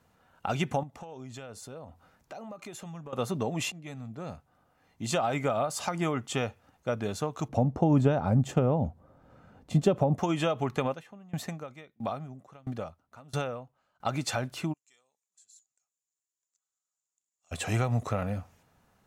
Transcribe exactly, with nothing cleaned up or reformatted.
아기 범퍼 의자였어요. 딱 맞게 선물 받아서 너무 신기했는데 이제 아이가 사 개월째가 돼서 그 범퍼 의자에 앉혀요. 진짜 범퍼 의자 볼 때마다 현우님 생각에 마음이 뭉클합니다. 감사해요. 아기 잘 키울게요. 아, 저희가 뭉클하네요.